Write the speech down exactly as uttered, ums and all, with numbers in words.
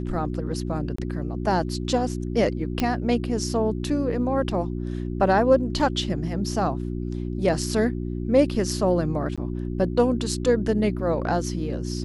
promptly responded the colonel. That's just it. You can't make his soul too immortal. But I wouldn't touch him himself. Yes, sir, make his soul immortal, but don't disturb the Negro as he is.